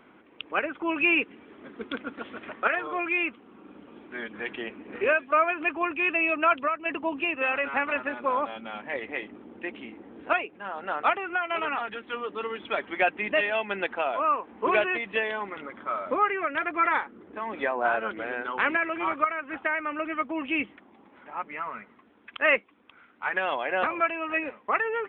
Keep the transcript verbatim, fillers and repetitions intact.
बड़े स्कूल की बड़े स्कूल की Dude, Nicky. You promised me cool kid and you have not brought me to cool kid. We are in San Francisco. No, no, no. Hey, hey, Dickie. Hey. No, no, no. What is no, no, no, no? No, just a little respect. We got D J Ohm in the car. Oh, who we got this? D J Ohm in the car. Who are you? Another Gora? Don't yell at him, man. I'm not looking for Goras this time. I'm looking for cool kids. Stop yelling. Hey. I know, I know. Somebody will be. What is this?